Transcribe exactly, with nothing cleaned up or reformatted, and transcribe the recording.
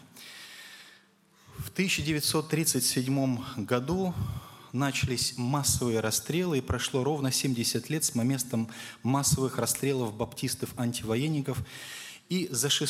В тысяча девятьсот тридцать седьмом году начались массовые расстрелы, и прошло ровно семьдесят лет с момента массовых расстрелов баптистов-антивоенников. И за шестьсот